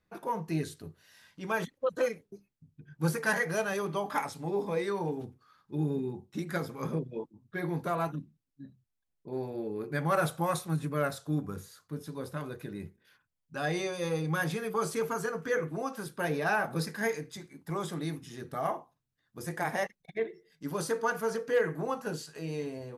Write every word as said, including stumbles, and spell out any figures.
contexto. Imagina você, você carregando aí o Dom Casmurro, aí o, o Kim Casmurro, perguntar lá do o Memórias Póstumas de Brás Cubas. Putz, você gostava daquele. Daí, eh, imagine você fazendo perguntas para I A. Você carre- te- trouxe o livro digital, você carrega ele e você pode fazer perguntas.